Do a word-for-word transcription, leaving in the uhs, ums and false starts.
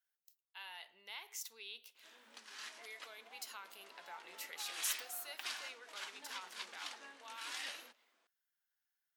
Uh, next week, we're going to be talking about nutrition. Specifically, we're going to be talking about why